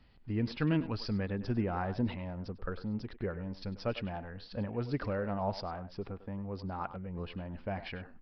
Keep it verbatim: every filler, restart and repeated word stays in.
The instrument was submitted to the eyes and hands of persons experienced in such matters, and it was declared on all sides that the thing was not of English manufacture.